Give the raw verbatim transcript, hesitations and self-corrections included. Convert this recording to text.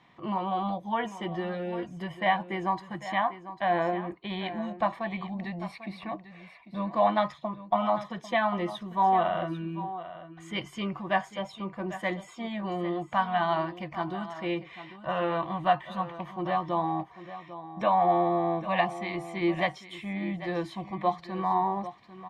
Mon, mon, mon rôle, c'est de, de faire des entretiens euh, et ou parfois des groupes de discussion. Donc, en, intro, en entretien, on est souvent... Euh, c'est, c'est une conversation comme celle-ci où on parle à quelqu'un d'autre et euh, on va plus en profondeur dans, dans voilà, ses, ses attitudes, son comportement.